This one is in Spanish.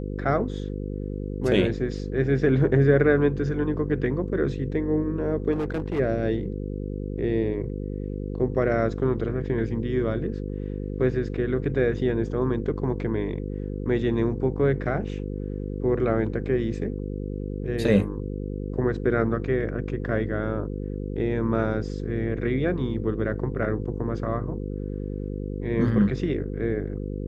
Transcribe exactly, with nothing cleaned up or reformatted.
Caos. Bueno, Sí. ese es, ese es el, ese realmente es el único que tengo, pero sí tengo una buena cantidad ahí, eh, comparadas con otras acciones individuales. Pues es que lo que te decía en este momento, como que me, me llené un poco de cash por la venta que hice, Sí. em, como esperando a que, a que caiga eh, más eh, Rivian y volver a comprar un poco más abajo. Eh, Ujú. porque sí, eh,